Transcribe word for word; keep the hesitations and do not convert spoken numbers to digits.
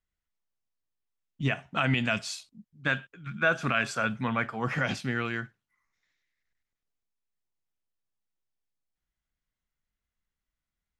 Yeah, I mean that's that that's what I said when my coworker asked me earlier.